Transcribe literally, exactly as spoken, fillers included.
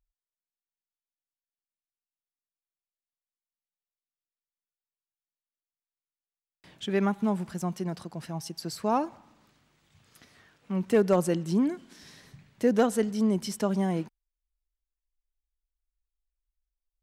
Je vais maintenant vous présenter notre conférencier de ce soir, donc Théodore Zeldin. Théodore Zeldin est historien et